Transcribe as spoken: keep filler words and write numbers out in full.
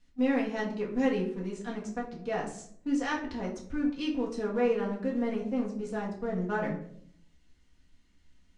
Mary had to get ready for these unexpected guests, whose appetites proved equal to a raid on a good many things besides bread and butter.